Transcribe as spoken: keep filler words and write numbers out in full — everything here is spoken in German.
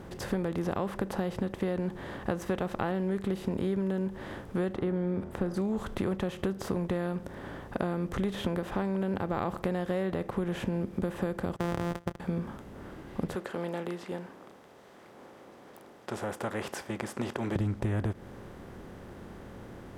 zu filmen, weil diese aufgezeichnet werden. Also es wird auf allen möglichen Ebenen, wird eben versucht, die Unterstützung der ähm, politischen Gefangenen, aber auch generell der kurdischen Bevölkerung ähm, und zu kriminalisieren. Das heißt, der Rechtsweg ist nicht unbedingt der, der